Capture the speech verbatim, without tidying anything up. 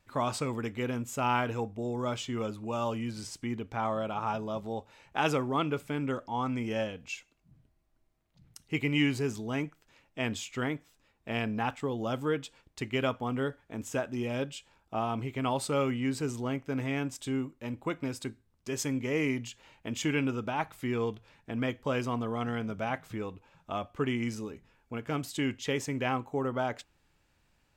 crossover to get inside. He'll bull rush you as well, uses speed to power at a high level. As a run defender on the edge, he can use his length and strength and natural leverage to get up under and set the edge. Um, he can also use his length and hands to and quickness to disengage and shoot into the backfield and make plays on the runner in the backfield uh, pretty easily. When it comes to chasing down quarterbacks,